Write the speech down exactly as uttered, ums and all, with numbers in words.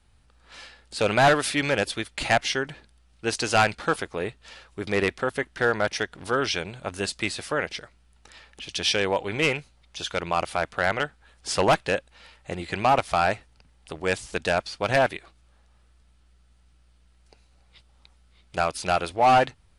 So in a matter of a few minutes, we've captured this design perfectly. We've made a perfect parametric version of this piece of furniture. Just to show you what we mean, just go to Modify Parameter, select it, and you can modify the width, the depth, what have you. Now it's not as wide,